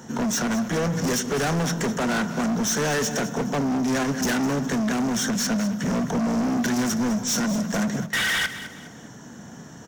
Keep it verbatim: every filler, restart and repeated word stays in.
con sarampión, y esperamos que para cuando sea esta Copa Mundial ya no tengamos el sarampión como un riesgo sanitario.